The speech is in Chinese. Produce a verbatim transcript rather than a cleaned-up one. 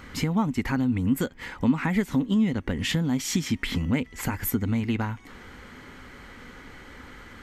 先忘记它的名字，我们还是从音乐的本身来细细品味萨克斯的魅力吧。